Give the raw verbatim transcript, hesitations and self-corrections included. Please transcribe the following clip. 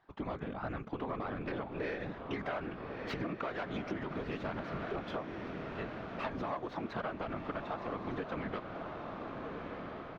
걱정하게 하는 보도가 많은데요. 네. 일단 지금까지 한 일주일 정도 되지 않았습니다. 그렇죠. 네. 반성하고 성찰한다는 그런 자세로 문제점을